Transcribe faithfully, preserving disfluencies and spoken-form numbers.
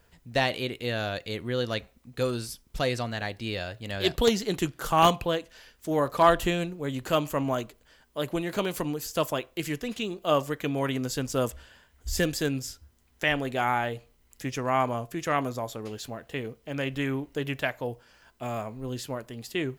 that it uh, it really like goes plays on that idea, you know. It plays into complex for a cartoon where you come from like like when you're coming from stuff like if you're thinking of Rick and Morty in the sense of Simpsons, Family Guy, Futurama. Futurama is also really smart too, and they do they do tackle uh, really smart things too.